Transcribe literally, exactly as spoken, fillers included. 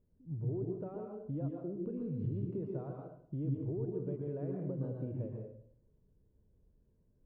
भोजताल या ऊपरी झील के साथ ये भोज वेटलैंड बनाती है।